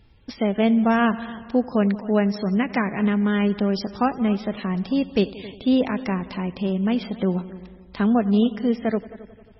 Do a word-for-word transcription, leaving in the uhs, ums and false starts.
เซเว่นว่าผู้คนควรสวมหน้ากากอนามัยโดยเฉพาะในสถานที่ปิดที่อากาศถ่ายเทไม่สะดวกทั้งหมดนี้คือสรุป